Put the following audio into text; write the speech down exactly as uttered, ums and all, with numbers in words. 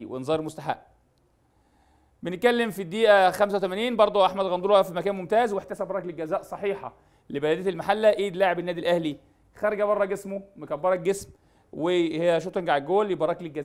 وانذار مستحق. بنتكلم في الدقيقة خمسة وثمانين برضه احمد غندور في مكان ممتاز واحتسب ركلة جزاء صحيحة لبلدية المحلة، ايد لاعب النادي الاهلي خارجة بره جسمه مكبرة الجسم وهي شوتنج على الجول، يبقى ركلة جزاء